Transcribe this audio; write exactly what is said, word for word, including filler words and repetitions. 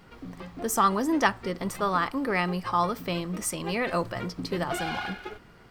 The song was inducted into the Latin Grammy Hall of Fame the same year it opened, two thousand one.